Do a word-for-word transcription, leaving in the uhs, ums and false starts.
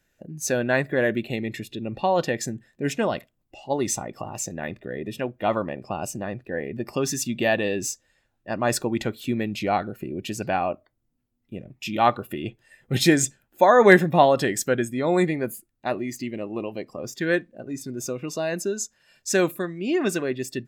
And so in ninth grade, I became interested in politics, and there's no like poli-sci class in ninth grade. There's no government class in ninth grade. The closest you get is, at my school, we took human geography, which is about, you know, geography, which is far away from politics, but is the only thing that's at least even a little bit close to it, at least in the social sciences. So for me, it was a way just to